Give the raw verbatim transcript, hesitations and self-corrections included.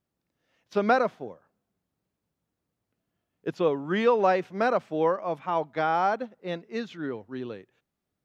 It's a metaphor. It's a real-life metaphor of how God and Israel relate.